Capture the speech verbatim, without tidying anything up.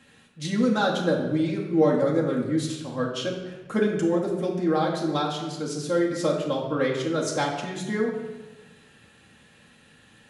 Do you imagine that we, who are young and unused to hardship, could endure the filthy rags and lashings necessary to such an operation as statues do?